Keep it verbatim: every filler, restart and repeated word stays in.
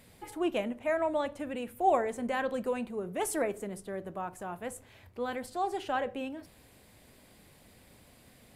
Next weekend, Paranormal Activity four is undoubtedly going to eviscerate Sinister at the box office. The latter still has a shot at being a